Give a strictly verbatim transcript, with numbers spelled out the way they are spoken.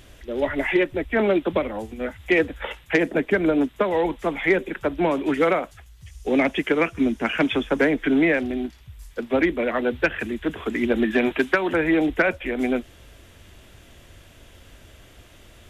لو احنا حياتنا كامله نتبرعوا، حكايه حياتنا كامله نتطوعوا، والتضحيات اللي قدموها الاجراء. ونعطيك الرقم نتاع خمسة وسبعين بالمئة من الضريبه على الدخل اللي تدخل الى ميزانيه الدوله هي متاتيه من